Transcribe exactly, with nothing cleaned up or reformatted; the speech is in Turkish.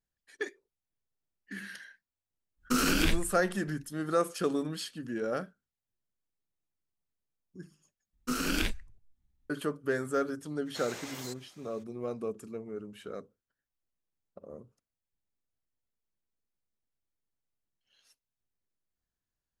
Bunun sanki ritmi biraz çalınmış gibi ya. Çok benzer ritimde bir şarkı dinlemiştim de adını ben de hatırlamıyorum şu an. Tamam.